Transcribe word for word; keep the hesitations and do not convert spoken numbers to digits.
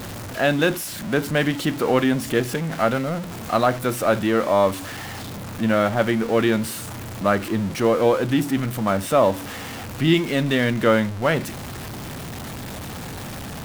And let's let's maybe keep the audience guessing. I don't know. I like this idea of, you know, having the audience like enjoy, or at least even for myself, being in there and going, wait,